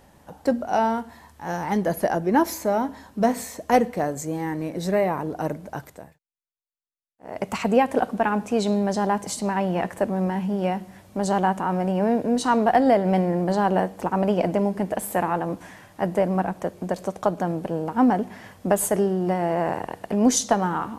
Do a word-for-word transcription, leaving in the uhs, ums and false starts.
بتبقى عندها ثقة بنفسها بس أركز، يعني إجريها على الأرض أكثر. التحديات الأكبر عم تيجي من مجالات اجتماعية أكثر مما هي مجالات عملية. مش عم بقلل من المجالات العملية قد ممكن تأثر على قد المرأة بتقدر تتقدم بالعمل، بس المجتمع